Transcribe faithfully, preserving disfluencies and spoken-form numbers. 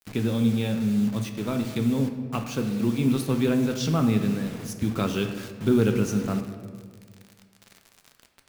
kiedy oni nie odśpiewali hymnu, a przed drugim został w Iranie zatrzymany jeden z piłkarzy, były reprezentant